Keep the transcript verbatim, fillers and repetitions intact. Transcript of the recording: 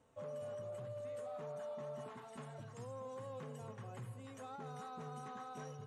ओम नमः शिवाय।